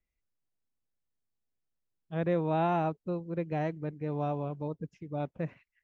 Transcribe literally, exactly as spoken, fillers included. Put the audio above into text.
अरे वाह, आप तो पूरे गायक बन गए। वाह वाह, बहुत अच्छी बात है।